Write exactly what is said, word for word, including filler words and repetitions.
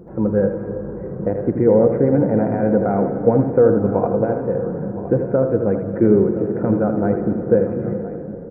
some of the S T P oil treatment, and I added about one third of the bottle. That's it. This stuff is like goo. It just comes out nice and thick.